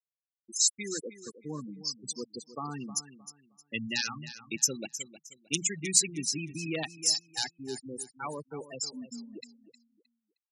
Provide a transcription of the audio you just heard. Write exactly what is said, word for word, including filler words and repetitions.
The spirit of performance is what defines it. And now, it's electric. Introducing the Z B X, Acura's most powerful S U V.